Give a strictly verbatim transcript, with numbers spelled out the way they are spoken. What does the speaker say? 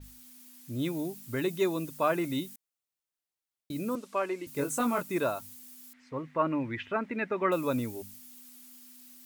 ನೀವು ಬೆಳಿಗ್ಗೆ ಒಂದ್ ಪಾಳಿಲಿ ಇನ್ನೊಂದ್ ಪಾಳಿಲಿ ಕೆಲ್ಸ ಮಾಡ್ತೀರಾ? ಸ್ವಲ್ಪನೂ ವಿಶ್ರಾಂತಿನೇ ತಗೊಳಲ್ವಾ ನೀವು?